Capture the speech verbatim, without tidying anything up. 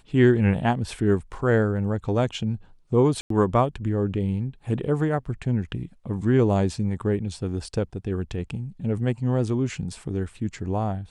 Here, in an atmosphere of prayer and recollection, those who were about to be ordained had every opportunity of realizing the greatness of the step that they were taking and of making resolutions for their future lives.